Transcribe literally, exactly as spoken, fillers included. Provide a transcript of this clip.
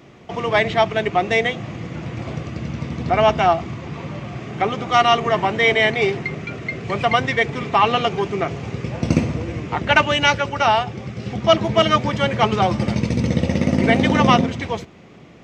షాపులు వైన్ షాపులన్నీ బంద్ అయినాయి, తర్వాత కళ్ళు దుకాణాలు కూడా బంద్ అయినాయని కొంతమంది వ్యక్తులు తాళ్ళల్లోకి పోతున్నారు. అక్కడ పోయినాక కూడా కుప్పలు కుప్పలుగా కూర్చొని కళ్ళు తాగుతున్నారు. ఇవన్నీ కూడా మా దృష్టికి వస్తుంది.